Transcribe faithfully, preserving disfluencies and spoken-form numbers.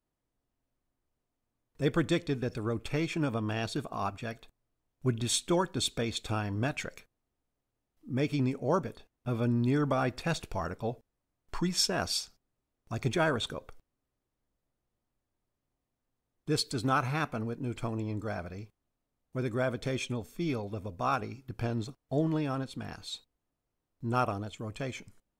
They predicted that the rotation of a massive object would distort the space-time metric, making the orbit of a nearby test particle precess like a gyroscope. This does not happen with Newtonian gravity, where the gravitational field of a body depends only on its mass, not on its rotation.